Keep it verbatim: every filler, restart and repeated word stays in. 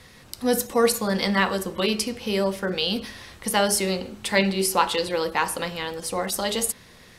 was porcelain, and that was way too pale for me because I was doing trying to do swatches really fast on my hand in the store. So I just